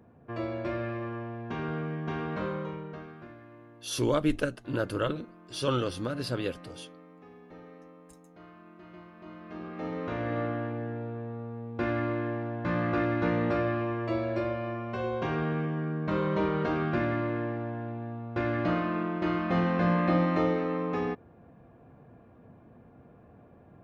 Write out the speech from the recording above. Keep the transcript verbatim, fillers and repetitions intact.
Su hábitat natural son los mares abiertos.